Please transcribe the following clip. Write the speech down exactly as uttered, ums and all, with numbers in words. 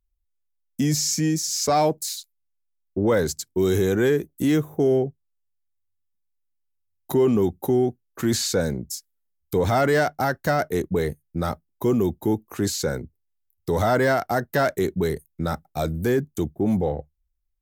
isi South West ohere ịhụ Konoko Crescent, tụgharịa aka ekpe na Konoko Crescent, tụgharịa aka ekpe na Ade Tokunbo.